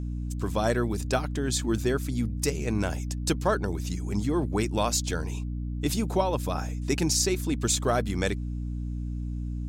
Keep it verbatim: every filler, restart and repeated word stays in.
Provider with doctors who are there for you day and night to partner with you in your weight loss journey. If you qualify, they can safely prescribe you medication.